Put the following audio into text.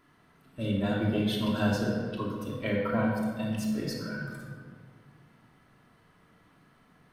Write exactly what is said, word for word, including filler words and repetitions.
A navigational hazard both to aircraft and spacecraft.